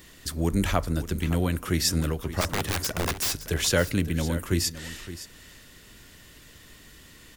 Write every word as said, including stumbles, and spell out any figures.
It wouldn't happen, that there'd be no increase in the local property tax, and there'd certainly be no increase